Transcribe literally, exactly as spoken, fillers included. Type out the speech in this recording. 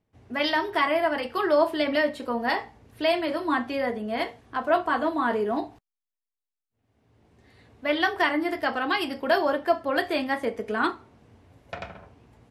வெல்லம் கரையிற வரைக்கும் லோ ஃப்ளேம்ல வச்சுக்கோங்க. ஃப்ளேம் எதுவும் மாத்திராதீங்க, அப்புறம் பதம் மாறிடும். வெல்லம் கரைஞ்சதுக்கு அப்புறமா இது கூட ஒரு கப் போல தேங்காய் சேர்த்துக்கலாம்.